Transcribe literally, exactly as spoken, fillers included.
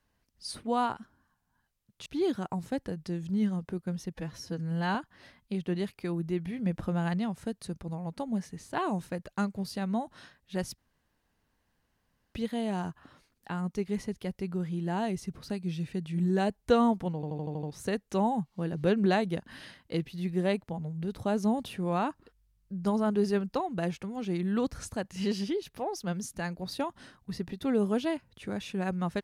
soit tu aspires en fait à devenir un peu comme ces personnes-là. Et je dois dire qu'au début, mes premières années, en fait, pendant longtemps, moi, c'est ça, en fait. Inconsciemment, j'aspirais à, à intégrer cette catégorie-là. Et c'est pour ça que j'ai fait du latin pendant sept ans. Ouais, la bonne blague. Et puis du grec pendant deux trois ans, tu vois. Dans un deuxième temps, bah justement, j'ai eu l'autre stratégie, je pense, même si c'était inconscient, où c'est plutôt le rejet. Tu vois, je suis là, mais en fait,